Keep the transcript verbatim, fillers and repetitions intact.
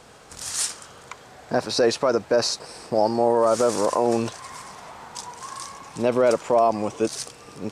I have to say, it's probably the best lawnmower I've ever owned. Never had a problem with it.